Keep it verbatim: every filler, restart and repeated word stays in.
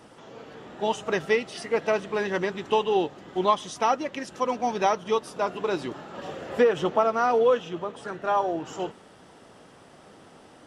com os prefeitos e secretários de planejamento de todo o nosso estado e aqueles que foram convidados de outras cidades do Brasil. Veja, o Paraná hoje, o Banco Central soltou